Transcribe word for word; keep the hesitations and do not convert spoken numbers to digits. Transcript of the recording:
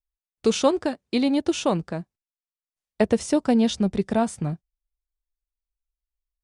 Тушенка или не тушенка? Это все, конечно, прекрасно.